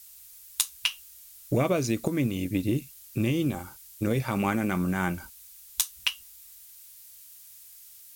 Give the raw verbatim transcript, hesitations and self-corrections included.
Wabaza ikumi n'ibiri n'ina noyiha mwana na munana.